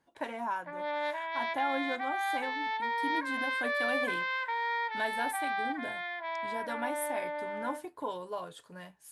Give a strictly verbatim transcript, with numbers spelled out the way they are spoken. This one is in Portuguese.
super errado. Até hoje eu não sei em que medida foi que eu errei. Mas a segunda já deu mais certo. Não ficou, lógico, né?